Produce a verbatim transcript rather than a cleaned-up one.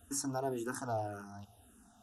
بحس ان انا مش داخل